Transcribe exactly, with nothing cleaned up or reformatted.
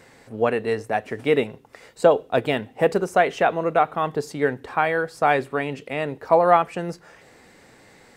what it is that you're getting. So again, head to the site shapmoto dot com to see your entire size range and color options.